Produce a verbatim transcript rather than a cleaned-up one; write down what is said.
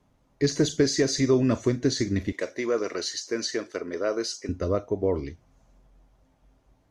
Esta especie ha sido una fuente significativa de resistencia a enfermedades en Tobacco Burley.